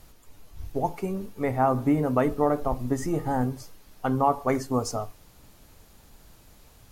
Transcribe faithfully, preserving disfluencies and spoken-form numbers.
Walking may have been a by-product of busy hands and not vice versa.